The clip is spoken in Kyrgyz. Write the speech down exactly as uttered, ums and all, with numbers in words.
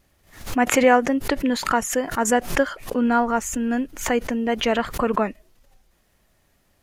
Материалдын түп нускасы Азаттык уналгасынын сайтында жарык көргөн.